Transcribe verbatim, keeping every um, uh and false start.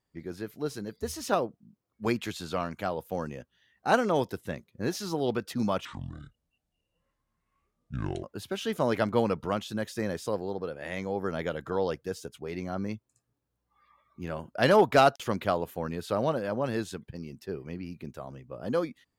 Because if, listen, if this is how waitresses are in California, I don't know what to think. And this is a little bit too much for me. You know, especially if I'm like, I'm going to brunch the next day and I still have a little bit of a hangover and I got a girl like this that's waiting on me. You know, I know Gott's from California, so I want to, I want his opinion too. Maybe he can tell me, but I know